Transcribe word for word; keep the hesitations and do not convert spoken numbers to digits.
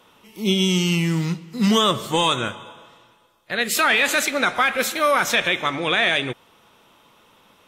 e uma foda. Ela disse, olha, essa segunda parte o senhor acerta aí com a mula, é aí no...